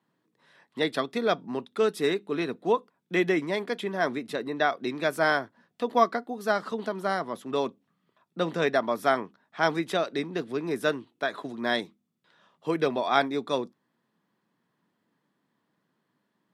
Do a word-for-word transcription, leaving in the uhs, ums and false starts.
Nhanh chóng thiết lập một cơ chế của Liên Hợp Quốc để đẩy nhanh các chuyến hàng viện trợ nhân đạo đến Gaza thông qua các quốc gia không tham gia vào xung đột, đồng thời đảm bảo rằng hàng viện trợ đến được với người dân tại khu vực này. Hội đồng Bảo an yêu cầu